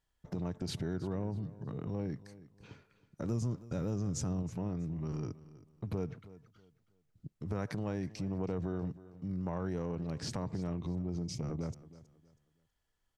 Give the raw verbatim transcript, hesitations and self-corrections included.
in like the spirit realm, like that doesn't that doesn't sound fun, but but but I can like you know whatever Mario and like stomping on Goombas and stuff. That's